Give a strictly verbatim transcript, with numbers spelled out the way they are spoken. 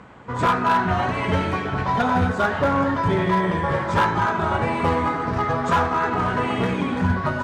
Chop my money, cause I don't care. Chop my money, chop my money.